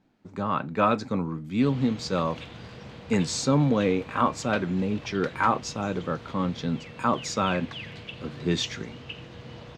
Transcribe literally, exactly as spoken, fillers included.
God. God's going to reveal himself in some way outside of nature, outside of our conscience, outside of history.